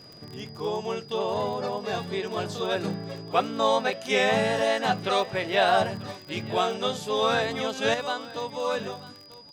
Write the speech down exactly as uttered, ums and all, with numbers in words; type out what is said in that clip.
Y como el toro me afirmo al suelo cuando me quieren atropellar, y cuando en sueños levanto vuelo